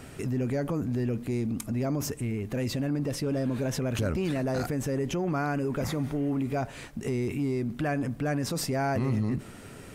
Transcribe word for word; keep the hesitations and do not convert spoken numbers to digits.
de lo que ha, de lo que digamos eh, tradicionalmente ha sido la democracia en la Argentina, claro. la defensa de derechos humanos, educación pública, eh, plan, planes sociales. Uh-huh.